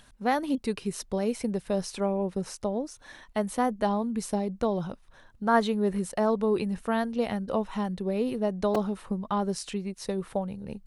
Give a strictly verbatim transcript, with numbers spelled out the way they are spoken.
Then he took his place in the first row of the stalls and sat down beside Dolokhov, nudging with his elbow in a friendly and off-hand way that Dolokhov whom others treated so fawningly.